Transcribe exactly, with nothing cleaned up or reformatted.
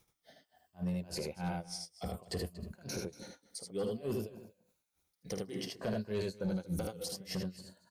and the embassy has a lot of different countries. So we all know that the richest countries, the most developed nations,